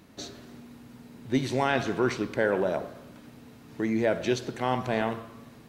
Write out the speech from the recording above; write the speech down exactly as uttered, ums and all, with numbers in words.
These lines are virtually parallel, where you have just the compound